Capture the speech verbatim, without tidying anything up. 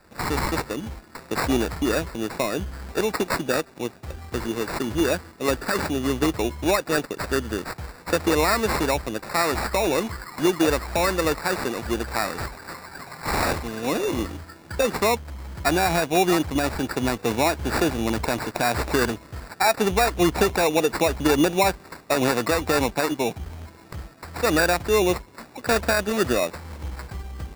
this system, this unit here in your phone, it'll text you back with, as you have seen here, the location of your vehicle right down to what street it is. So if the alarm is set off and the car is stolen, you'll be able to find the location of where the car is. Sweet. Thanks, Bob. I now have all the information to make the right decision when it comes to car security. After the break, we check out what it's like to be a midwife, and we have a great game of paintball. So, mate, after all this, what kind of car do we drive?